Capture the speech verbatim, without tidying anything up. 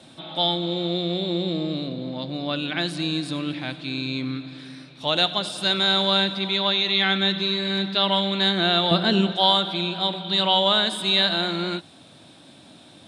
وهو العزيز الحكيم خلق السماوات بغير عمد ترونها وألقى في الأرض رواسي أن